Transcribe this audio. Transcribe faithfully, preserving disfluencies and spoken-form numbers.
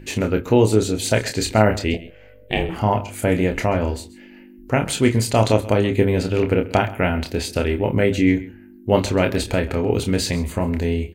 of the causes of sex disparity in heart failure trials. Perhaps we can start off by you giving us a little bit of background to this study. What made you want to write this paper? What was missing from the